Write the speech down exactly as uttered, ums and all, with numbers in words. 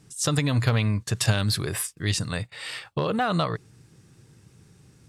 something I'm coming to terms with recently. Well, no, not really.